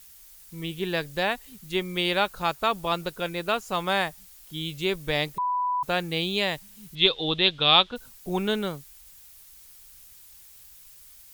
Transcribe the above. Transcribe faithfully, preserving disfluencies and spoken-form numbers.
मिगी लगदा ऐ जे मेरा खाता बंद करने दा समां ऐ की जे बैंक गी पता नेईं ऐ जे ओह्दे गाह्क कु'न न।